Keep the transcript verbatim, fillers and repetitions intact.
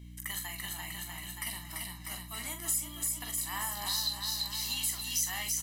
de carreira, carreira, caramba, caramba. Olhando assim para trás, difícil, difícil.